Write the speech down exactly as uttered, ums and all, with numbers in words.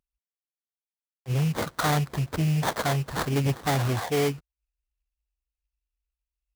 Later Khan continues trying to solidify his head.